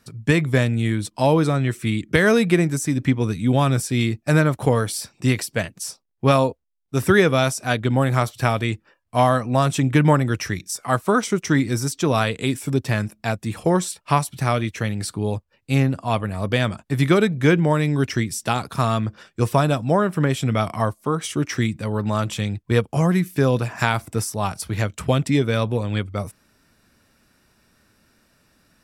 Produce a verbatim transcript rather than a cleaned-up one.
big venues, always on your feet, barely getting to see the people that you want to see. And then, of course, the expense. Well, the three of us at Good Morning Hospitality are launching Good Morning Retreats. Our first retreat is this July eighth through the tenth at the Horst Hospitality Training School in Auburn, Alabama. If you go to good morning retreats dot com, you'll find out more information about our first retreat that we're launching. We have already filled half the slots. We have twenty available and we have about